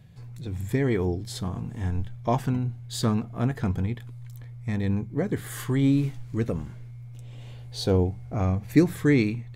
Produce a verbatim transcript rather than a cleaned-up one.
It's a very old song and often sung unaccompanied and in rather free rhythm. So uh, feel free